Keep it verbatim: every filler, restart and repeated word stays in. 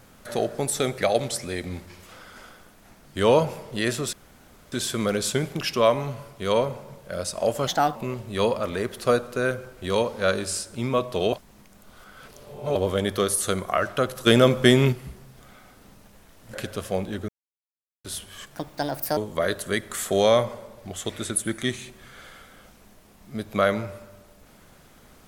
Ob und so im Glaubensleben. Ja, Jesus ist für meine Sünden gestorben. Ja, er ist auferstanden. Ja, er lebt heute. Ja, er ist immer da. Aber wenn ich da jetzt so im Alltag drinnen bin, geht davon irgendwas kommt dann oft so weit weg vor. Was hat das jetzt wirklich mit meinem